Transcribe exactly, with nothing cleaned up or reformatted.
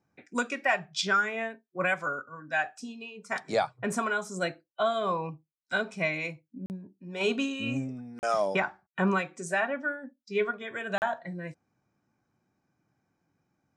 look at that giant whatever or that teeny ta- yeah, and someone else is like, oh, okay, maybe no, yeah. I'm like, does that ever? Do you ever get rid of that? And I,